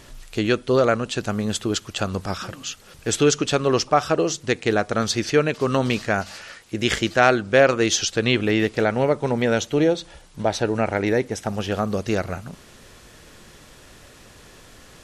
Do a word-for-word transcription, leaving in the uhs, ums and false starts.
que yo toda la noche también estuve escuchando pájaros. Estuve escuchando los pájaros de que la transición económica y digital, verde y sostenible, y de que la nueva economía de Asturias va a ser una realidad y que estamos llegando a tierra, ¿no?